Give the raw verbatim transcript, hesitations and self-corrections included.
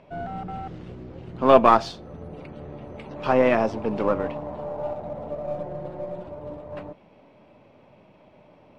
Hello, boss. Paella hasn't been delivered.